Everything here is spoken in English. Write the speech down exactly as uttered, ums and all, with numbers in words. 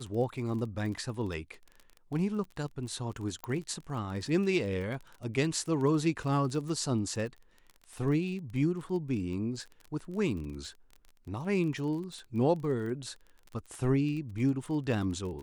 was walking on the banks of a lake when he looked up and saw to his great surprise, in the air, against the rosy clouds of the sunset, three beautiful beings with wings, not angels nor birds, but three beautiful damsels.